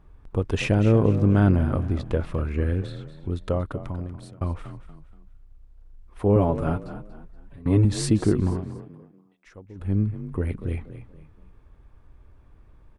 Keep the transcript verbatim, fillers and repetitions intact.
But the shadow of the manner of these Defarges was dark upon himself. For all that, and in his secret mind, it troubled him greatly.